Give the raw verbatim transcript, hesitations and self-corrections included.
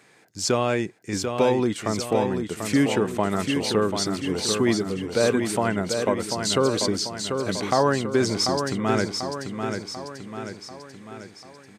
Zai is boldly transforming the future of financial services with a suite of embedded finance products and services, empowering businesses to manage